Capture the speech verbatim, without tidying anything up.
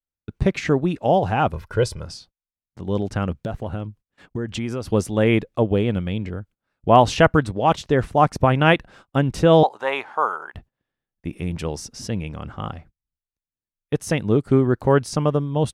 the picture we all have of Christmas, the little town of Bethlehem, where Jesus was laid away in a manger, while shepherds watched their flocks by night until they heard the angels singing on high. It's Saint Luke who records some of the most